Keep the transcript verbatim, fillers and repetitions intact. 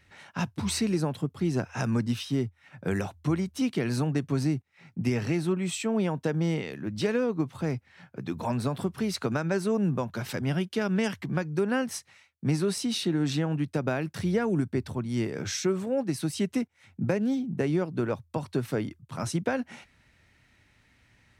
à pousser les entreprises à modifier leur politique. Elles ont déposé des résolutions et entamé le dialogue auprès de grandes entreprises comme Amazon, Bank of America, Merck, McDonald's, mais aussi chez le géant du tabac Altria ou le pétrolier Chevron, des sociétés bannies d'ailleurs de leur portefeuille principal.